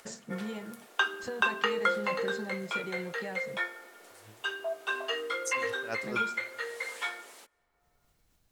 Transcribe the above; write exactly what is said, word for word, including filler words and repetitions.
bien. Se nota que eres una persona muy seria en lo que haces. Sí, trato. Me gusta.